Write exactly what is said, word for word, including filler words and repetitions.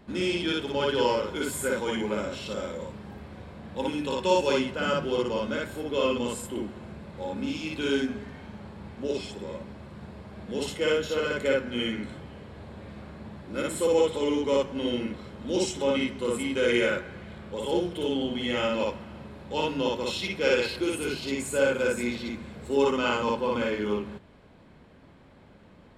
négy-öt magyar összehajolására. Amint a tavalyi táborban megfogalmaztuk, a mi időnk most van. Most kell cselekednünk, nem szabad halogatnunk, most van itt az ideje az autonómiának, annak a sikeres közösségszervezési formának, amelyről